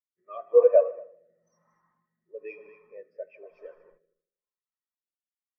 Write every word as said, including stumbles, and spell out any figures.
do not go to heaven living in sexual sin.